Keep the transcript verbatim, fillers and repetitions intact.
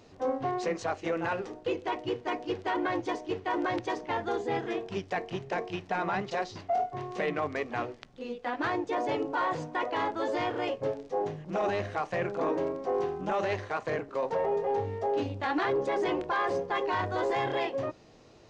Sensacional. Quita, quita, quita manchas, quita manchas, K dos R. Quita, quita, quita manchas. Fenomenal. Quita manchas en pasta, K dos R. No deja cerco, no deja cerco. Quita manchas en pasta, K dos R.